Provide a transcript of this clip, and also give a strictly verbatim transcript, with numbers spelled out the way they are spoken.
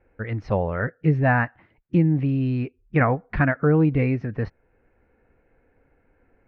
in solar is that in the, you know, kind of early days of this